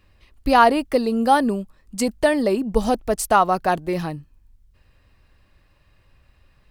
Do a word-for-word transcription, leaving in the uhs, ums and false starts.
ਪਿਆਰੇ ਕਲਿੰਗਾ ਨੂੰ ਜਿੱਤਣ ਲਈ ਬਹੁਤ ਪਛਤਾਵਾ ਕਰਦੇ ਹਨ।